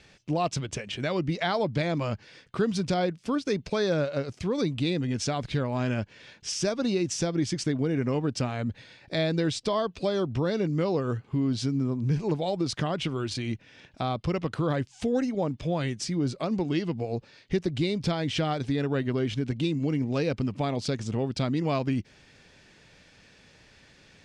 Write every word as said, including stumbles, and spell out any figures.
lots of attention. That would be Alabama. Crimson Tide, first they play a, a thrilling game against South Carolina. seventy-eight seventy-six, they win it in overtime. And their star player, Brandon Miller, who's in the middle of all this controversy, uh, put up a career-high forty-one points. He was unbelievable. Hit the game-tying shot at the end of regulation, hit the game-winning layup in the final seconds of overtime. Meanwhile, the